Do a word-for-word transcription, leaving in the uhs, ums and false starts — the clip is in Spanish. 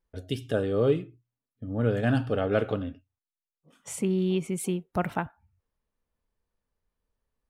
artista de hoy, me muero de ganas por hablar con él. Sí, sí, sí, porfa.